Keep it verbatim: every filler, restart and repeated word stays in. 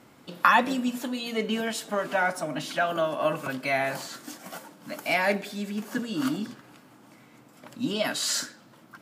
I P v three, the newest products. I want to shout out all of the guys. The I P v three, yes.